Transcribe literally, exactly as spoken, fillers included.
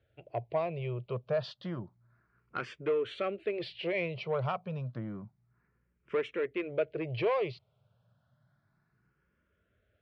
upon you to test you, as though something strange were happening to you. Verse thirteen, but rejoice